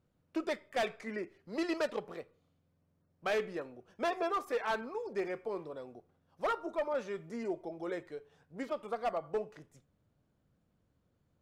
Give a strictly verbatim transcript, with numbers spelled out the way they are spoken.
Tout est calculé, millimètre près. Mais maintenant, c'est à nous de répondre. Nango. Voilà pourquoi moi je dis aux Congolais que Biso tout ça va bon critique.